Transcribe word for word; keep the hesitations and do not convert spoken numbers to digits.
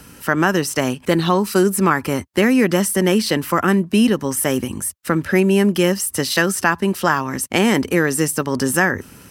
For Mother's Day, then Whole Foods Market. They're your destination for unbeatable savings, from premium gifts to show-stopping flowers and irresistible dessert.